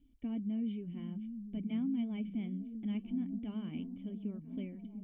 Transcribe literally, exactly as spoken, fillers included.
God knows you have, but now my life ends, and I cannot die till you are cleared.